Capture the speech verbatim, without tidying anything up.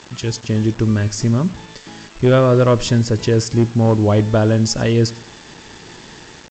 just change it to maximum. You have other options such as sleep mode, white balance, I S